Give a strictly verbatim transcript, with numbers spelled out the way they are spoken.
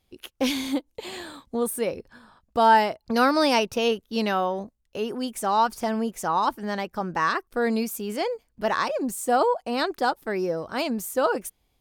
We'll see. But normally I take, you know, eight weeks off, ten weeks off, and then I come back for a new season. But I am so amped up for you. I am so excited.